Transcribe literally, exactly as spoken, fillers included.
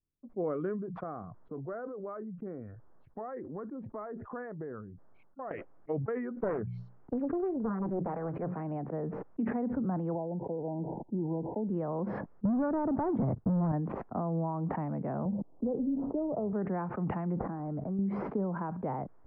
for a limited time. So grab it while you can. Sprite, Winter Spice, Cranberry. Sprite, obey your thirst. If you really want to do better with your finances, you try to put money away in savings, you look for deals, you wrote out a budget once a long time ago, yet you still overdraft from time to time and you still have debt.